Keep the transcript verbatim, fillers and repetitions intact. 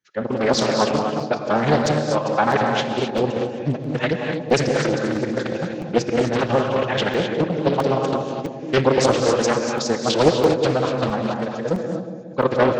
الكلام ده كله هيأثر على الموضوع. لا فهنا انا عارف ان مش هنقول الاول من حاجه لازم تدخل لازم تبين ان حد هو حاجه شبه كده ممكن تطلع حد لوحده. ايه برضه صار في الزمن نفسك مش غلط عشان انا حاطط معايا كده قررت الاول